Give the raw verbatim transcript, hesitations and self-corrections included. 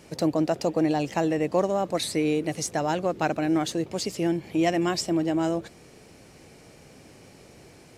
Estoy en contacto con el alcalde de Córdoba por si necesitaba algo para ponernos a su disposición y además hemos llamado